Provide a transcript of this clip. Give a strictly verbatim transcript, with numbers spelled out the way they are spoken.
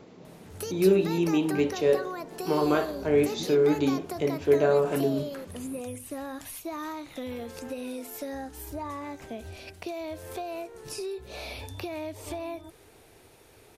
Yu Yi Min Richard, Mohammad Arif Surudi, and Firdaus Hanoumi. Venez sorcière, venez sorcière, que fais-tu, que fais-tu?